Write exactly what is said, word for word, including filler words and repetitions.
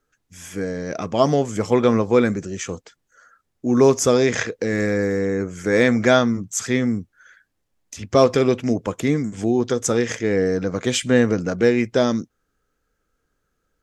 ואברמוב יכול גם לבוא אליהם בדרישות. הוא לא צריך, והם גם צריכים טיפה יותר להיות מאופקים, והוא יותר צריך לבקש מהם ולדבר איתם.